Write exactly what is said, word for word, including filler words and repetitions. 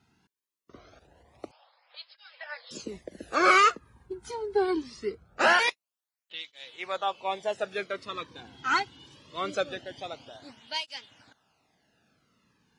Идем дальше. Идем дальше. ठीक है, ये बताओ कौन सा सब्जेक्ट अच्छा लगता है? हाँ? कौन सब्जेक्ट अच्छा लगता है? बैगन।